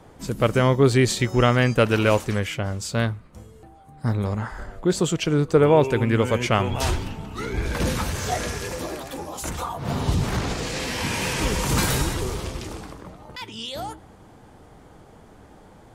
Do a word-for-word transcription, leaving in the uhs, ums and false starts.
Se partiamo così sicuramente ha delle ottime chance, eh. Allora, questo succede tutte le volte, quindi lo facciamo.